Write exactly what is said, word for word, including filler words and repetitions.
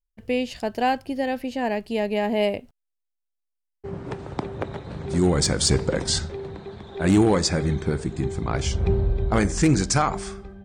पेश खतरात की तरफ इशारा किया गया है। You always have setbacks. You always have imperfect information. I mean, things are tough.